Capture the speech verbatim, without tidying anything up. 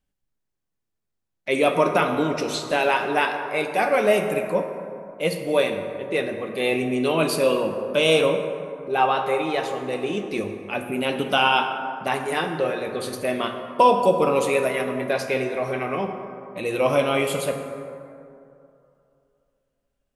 Ellos aportan mucho. O sea, la- la- el carro eléctrico es bueno, ¿entiendes? Porque eliminó el C O dos, pero las baterías son de litio. Al final tú estás dañando el ecosistema poco, pero lo sigues dañando, mientras que el hidrógeno no. El hidrógeno, eso se